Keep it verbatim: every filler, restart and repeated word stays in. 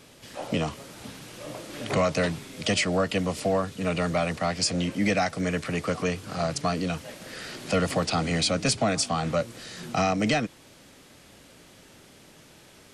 you know, go out there and get your work in before, you know, during batting practice, and you, you get acclimated pretty quickly. Uh, it's my, you know, third or fourth time here, so at this point it's fine. But um, again,